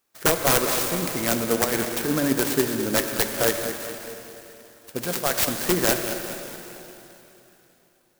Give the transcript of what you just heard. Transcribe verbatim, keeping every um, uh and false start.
felt I was sinking under the weight of too many decisions and expectations. So just like St. Peter,